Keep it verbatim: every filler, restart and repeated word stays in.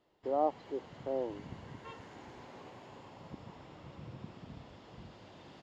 Get off this train.